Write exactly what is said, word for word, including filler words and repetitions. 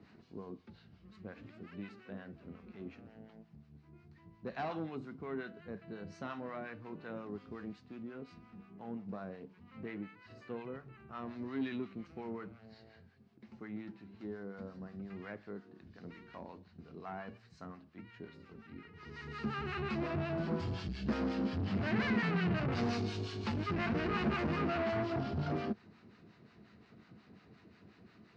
float, especially for this band on occasion. The album was recorded at the Samurai Hotel Recording Studios, owned by David Stoller. I'm really looking forward for you to hear uh, my new record. It's gonna be called The Live Sound Pictures for Beatles.